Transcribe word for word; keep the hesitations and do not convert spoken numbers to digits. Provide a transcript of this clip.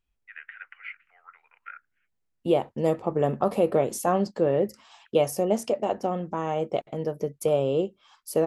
you know, kind of push it forward a little bit. Yeah, no problem. Okay, great. Sounds good. Yeah, so let's get that done by the end of the day. So